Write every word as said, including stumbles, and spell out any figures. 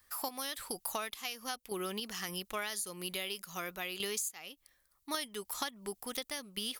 সময়ত সুখৰ ঠাই হোৱা পুৰণি ভাঙি পৰা জমিদাৰী ঘৰ-বাৰীলৈ চাই মই দুখত বুকুত এটা বিষ